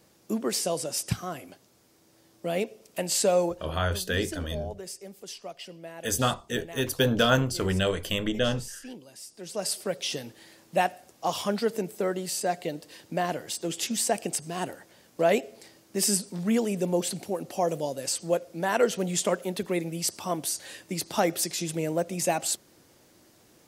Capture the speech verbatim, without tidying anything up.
Uber sells us time, right? And so Ohio State, I mean, all this infrastructure matters. It's not, it, it's been done, so we know it can be done. It's just seamless. There's less friction. That one hundredth and thirtieth second matters. Those two seconds matter, right? This is really the most important part of all this. What matters when you start integrating these pumps, these pipes, excuse me, and let these apps